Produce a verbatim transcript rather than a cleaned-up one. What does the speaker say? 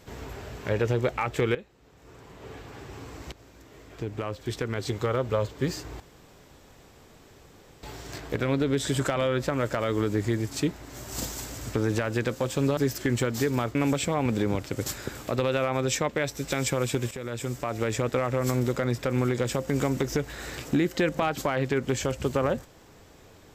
আর এটা থাকবে আঁচলে, তো ব্লাউজ পিসটা ম্যাচিং করা ব্লাউজ পিস। এটার মধ্যে বেশ কিছু কালার রয়েছে, আমরা কালারগুলো দেখিয়ে দিচ্ছি। আপনাদের যা যেটা পছন্দ হয় স্ক্রিনশট দিয়ে মার্ক নাম্বার সহ আমাদের হোয়াটসঅ্যাপে, অথবা যারা আমাদের শপে আসতে চান সরাসরি চলে আসুন। পাঁচ বাই সতেরো আঠারো নং দোকান ইস্টার মল্লিকা শপিং কমপ্লেক্সের লিফটের পাঁচ পায়ে হেঁটে উঠলে ষষ্ঠ তলায়।